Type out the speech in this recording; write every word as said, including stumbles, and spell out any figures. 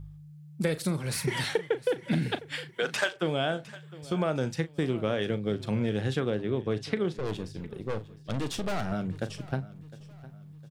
네, 그 정도 걸렸습니다. 몇 달 동안 수많은 책들과 이런 걸 정리를 하셔가지고 거의 책을 써오셨습니다. 이거 언제 출판 안 합니까? 출판?